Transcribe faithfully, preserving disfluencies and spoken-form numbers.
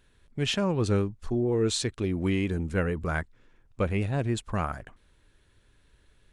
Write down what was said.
Michel was a poor, sickly weed and very black, but he had his pride.